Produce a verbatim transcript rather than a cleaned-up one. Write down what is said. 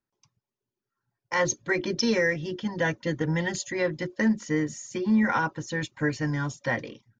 As brigadier, he conducted the Ministry of Defence's Senior Officers Personnel Study.